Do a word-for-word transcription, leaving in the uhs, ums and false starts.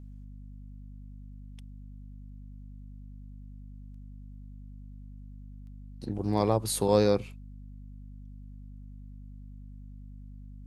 والملعب الصغير.